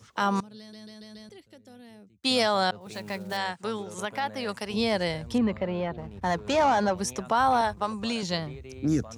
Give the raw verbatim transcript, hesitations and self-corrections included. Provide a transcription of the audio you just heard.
А Марлен Дитрих, которая пела уже, когда был закат ее карьеры, кинокарьеры. Она пела, она выступала. Вам ближе? Нет.